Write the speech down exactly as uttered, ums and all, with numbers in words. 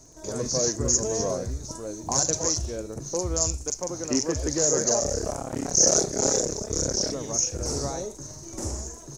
On the playground on the right. On the together. Hold on, they're probably gonna keep it together, guys. They're gonna rush it. Right.